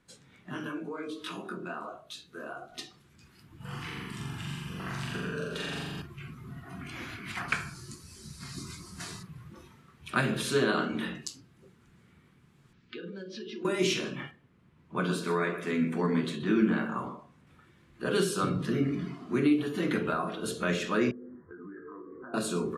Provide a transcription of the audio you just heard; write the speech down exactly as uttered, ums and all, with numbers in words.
And I'm going to talk about that. I have sinned. Given that situation, what is the right thing for me to do now? That is something we need to think about, especially as we approach Passover.